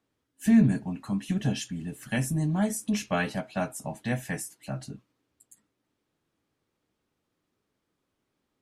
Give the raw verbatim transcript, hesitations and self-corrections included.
Filme und Computerspiele fressen den meisten Speicherplatz auf der Festplatte.